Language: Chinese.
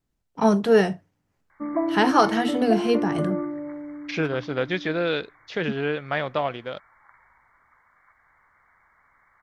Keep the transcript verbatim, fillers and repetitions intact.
哦，对，还好它是那个黑白的。是的，是的，就觉得确实蛮有道理的。